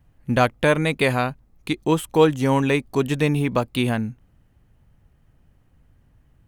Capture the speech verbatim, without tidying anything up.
Doctor ਨੇ ਕਿਹਾ ਕਿ ਉਸ ਕੋਲ ਜਿਉਣ ਲਈ ਕੁੱਝ ਦਿਨ ਹੀ ਬਾਕੀ ਹਨ।